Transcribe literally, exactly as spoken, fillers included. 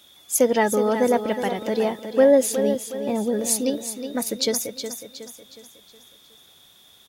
Se graduó de la preparatoria Wellesley en Wellesley, Massachusetts.